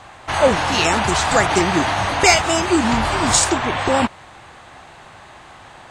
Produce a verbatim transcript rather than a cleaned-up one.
Oh yeah, I'm gonna strengthen you. Batman, you, you, you stupid bum.